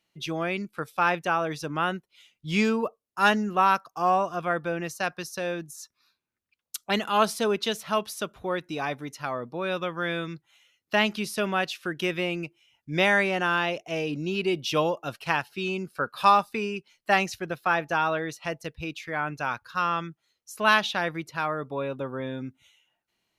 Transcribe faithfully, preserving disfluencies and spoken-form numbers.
join for five dollars a month. You unlock all of our bonus episodes. And also, it just helps support the Ivory Tower Boiler Room. Thank you so much for giving Mary and I a needed jolt of caffeine for coffee. Thanks for the five dollars. Head to patreon.com slash Ivory Tower Boiler Room.